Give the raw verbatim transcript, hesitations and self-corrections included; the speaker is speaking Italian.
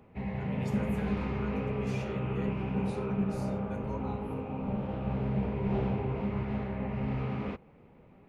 L'amministrazione comunale sceglie in persona del sindaco a